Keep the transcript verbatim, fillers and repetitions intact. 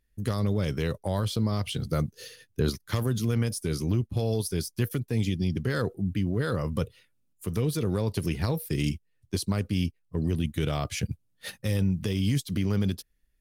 gone away. There are some options. Now, there's coverage limits, there's loopholes, there's different things you need to bear, be aware of. But for those that are relatively healthy, this might be a really good option. And they used to be limited to